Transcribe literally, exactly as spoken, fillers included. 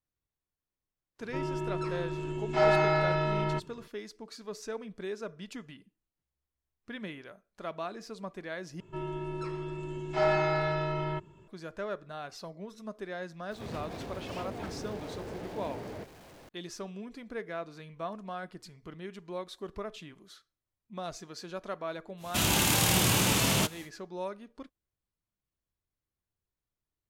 Três estratégias de como prospectar clientes pelo Facebook se você é uma empresa B dois B. Primeira, trabalhe seus materiais ricos e até webinars são alguns dos materiais mais usados para chamar a atenção do seu público-alvo. Eles são muito empregados em inbound marketing por meio de blogs corporativos. Mas se você já trabalha com marketing de maneira em seu blog, por